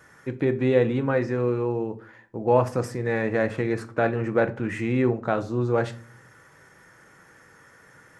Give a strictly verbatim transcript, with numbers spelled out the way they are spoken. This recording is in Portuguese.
M P B ali, mas eu, eu, eu gosto assim, né? Já cheguei a escutar ali um Gilberto Gil, um Cazuza, eu acho